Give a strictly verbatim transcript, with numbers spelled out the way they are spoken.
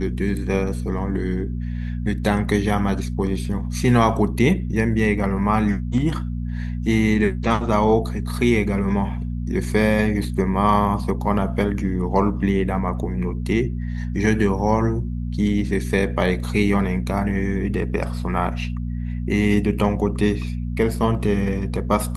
de deux heures selon le, le temps que j'ai à ma disposition. Sinon, à côté, j'aime bien également lire et de temps à autre écrire également. Je fais justement ce qu'on appelle du roleplay dans ma communauté, jeu de rôle qui se fait par écrit, on incarne des personnages. Et de ton côté, quels sont tes, tes passe